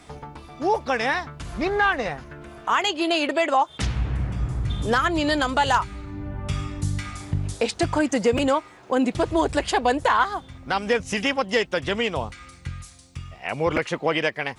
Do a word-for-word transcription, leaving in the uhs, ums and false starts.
ಹೂ ಕಣೆ, ನಿನ್ನಾಣೆ. ಆಣೆ ಗೀಣೆ ಇಡ್ಬೇಡ್ವೋ, ನಾನ್ ನಿನ್ನ ನಂಬಲ್ಲ. ಎಷ್ಟಕ್ಕೋಯ್ತು ಜಮೀನು? ಒಂದ್ ಇಪ್ಪತ್ ಮೂವತ್ ಲಕ್ಷ ಬಂತಾ? ನಮ್ದೇನ್ ಸಿಟಿ ಮಧ್ಯೆ ಇತ್ತ ಜಮೀನು? ಮೂರ್ ಲಕ್ಷಕ್ಕೆ ಹೋಗಿದೆ ಕಣೆ.